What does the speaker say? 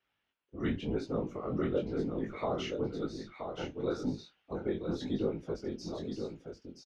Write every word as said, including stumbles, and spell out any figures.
The region is known for unrelentingly harsh winters and pleasant, albeit mosquito-infested summers.